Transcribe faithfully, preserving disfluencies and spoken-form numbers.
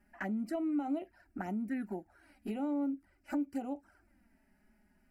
안전망을 만들고 이런 형태로